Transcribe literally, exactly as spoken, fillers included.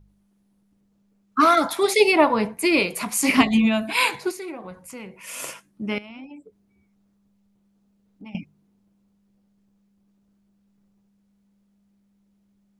아 초식이라고 했지? 잡식 아니면 초식이라고 했지? 네. 네.